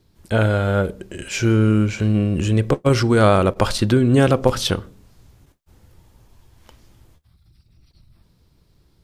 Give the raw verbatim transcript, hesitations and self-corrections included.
Euh, je, je n- je n'ai pas joué à la partie deux ni à la partie un.